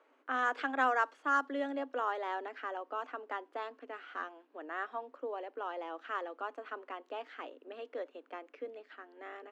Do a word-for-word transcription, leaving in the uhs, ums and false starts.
อ่าทางเรารับทราบเรื่องเรียบร้อยแล้วนะคะแล้วก็ทำการแจ้งไปทางหัวหน้าห้องครัวเรียบร้อยแล้วค่ะแล้วก็จะทำการแก้ไขไม่ให้เกิดเหตุการณ์ขึ้นในครั้งหน้านะคะ